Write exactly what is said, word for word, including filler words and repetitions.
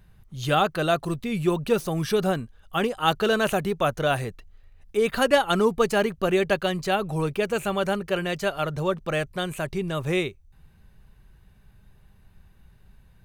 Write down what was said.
या कलाकृती योग्य संशोधन आणि आकलनासाठी पात्र आहेत. एखाद्या अनौपचारिक पर्यटकांच्या घोळक्याचं समाधान करण्याच्या अर्धवट प्रयत्नांसाठी नव्हे!